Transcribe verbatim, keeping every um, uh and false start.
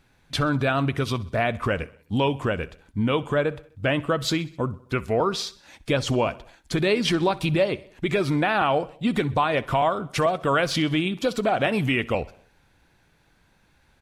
Turned down because of bad credit, low credit, no credit, bankruptcy, or divorce? Guess what? Today's your lucky day, because now you can buy a car, truck, or S U V, just about any vehicle,